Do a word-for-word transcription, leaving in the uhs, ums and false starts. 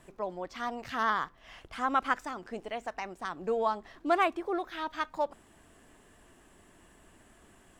โปรโมชั่นค่ะถ้ามาพักสามคืนจะได้สแตมป์สามดวงเมื่อไหร่ที่คุณลูกค้าพักครบ